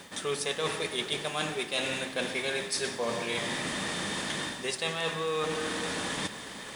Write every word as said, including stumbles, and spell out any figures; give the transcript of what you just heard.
Through set of at command we can configure its baud rate. This time I have